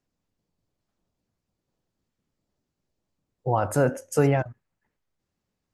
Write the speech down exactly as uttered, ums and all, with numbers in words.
哇，这这样